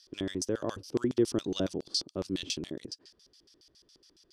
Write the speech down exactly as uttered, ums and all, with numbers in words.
missionaries. There are three different levels of missionaries.